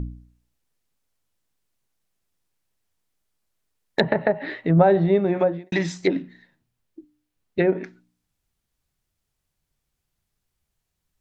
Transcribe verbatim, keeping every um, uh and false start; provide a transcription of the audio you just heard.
Imagino, imagino. Eles, ele, eu,